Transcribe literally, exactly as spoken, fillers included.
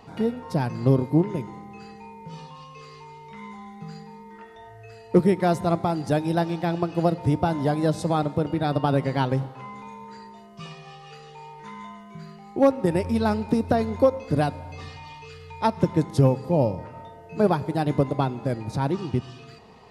ing janur kuning. Ugi kastar panjang ilang ingkang mengkewerdi panjang yaswanipun pinanganten padhe kekalih. Wondene ilang titeng kodrat ateges Joko mewah kenyanipun temanten sarimbit.